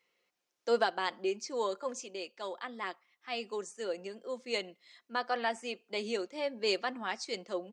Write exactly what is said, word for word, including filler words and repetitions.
Tôi và bạn đến chùa không chỉ để cầu an lạc hay gột rửa những ưu phiền, mà còn là dịp để hiểu thêm về văn hóa truyền thống